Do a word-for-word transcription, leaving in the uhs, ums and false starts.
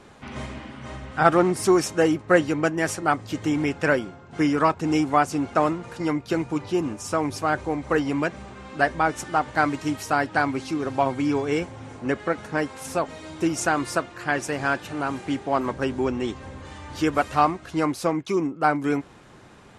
អរុនសួស្តីប្រិយមិត្តអ្នកស្ដាប់ជាទីមេត្រីពីរដ្ឋធានី Washington ខ្ញុំជឹងពូជីនសូមស្វាគមន៍ប្រិយមិត្តដែលបើកស្ដាប់កម្មវិធីផ្សាយតាមវិទ្យុរបស់ វី អូ អេ នៅព្រឹកថ្ងៃសុក្រទីសាមសិបខែសីហាឆ្នាំពីរពាន់ម្ភៃបួននេះជាបឋមខ្ញុំសូមជូនដើមរឿង